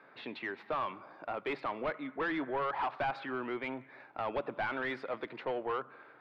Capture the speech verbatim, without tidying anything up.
to your thumb uh, based on what you, where you were, how fast you were moving, uh, what the boundaries of the control were.